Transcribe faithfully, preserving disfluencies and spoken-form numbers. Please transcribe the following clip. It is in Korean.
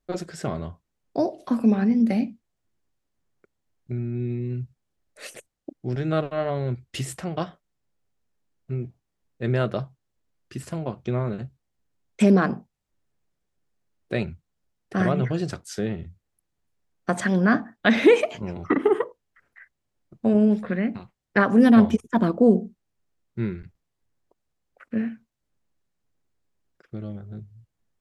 카자흐스탄 안 와. 어? 아, 그럼 아닌데. 음, 우리나라랑 비슷한가? 음, 애매하다. 비슷한 것 같긴 하네. 대만. 땡. 아니야. 대만은 훨씬 작지. 아, 작나? 어, 어, 그래? 아, 나 우리나라랑 어, 비슷하다고? 음. 그래. 그러면은